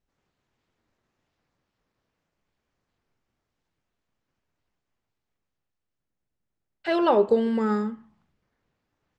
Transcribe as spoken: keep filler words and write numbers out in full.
她有老公吗？